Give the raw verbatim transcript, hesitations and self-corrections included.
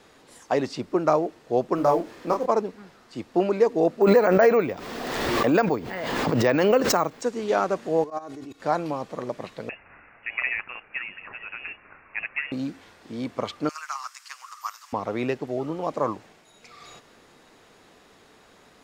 അതിൽ ചിപ്പ് ഉണ്ടാവും, കോപ്പ് ഉണ്ടാവും എന്നൊക്കെ പറഞ്ഞു. ചിപ്പുമില്ല, കോപ്പുമില്ല, രണ്ടായിരം ഇല്ല, എല്ലാം പോയി. അപ്പം ജനങ്ങൾ ചർച്ച ചെയ്യാതെ പോകാതിരിക്കാൻ മാത്രമുള്ള പ്രശ്നങ്ങൾ. ഈ ഈ പ്രശ്നങ്ങളുടെ ആധിക്യം കൊണ്ട് പലതും മറവിയിലേക്ക് പോകുന്നു എന്ന് മാത്രമേ ഉള്ളൂ.